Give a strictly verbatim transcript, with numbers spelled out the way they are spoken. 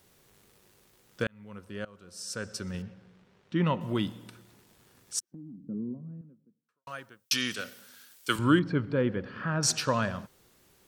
Then one of the elders said to me, "Do not weep. See, the Lion of the tribe of Judah, the Root of David, has triumphed.